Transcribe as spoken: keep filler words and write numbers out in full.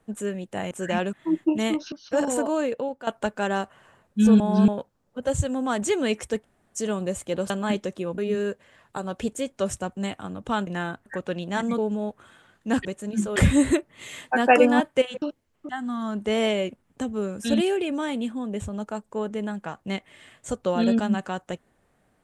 図みたいなやつで歩くね、そうそうがすそうそごい多かったから、う。うんうん。私もまあジム行くときもちろんですけど、じゃないときもそういうあのピチッとしたね、あのパンなことに何のこうもなく別にそういうなくわかります。なっていったので、多分うんそれより前日本でその格好でなんかね、外を歩かうん。なかった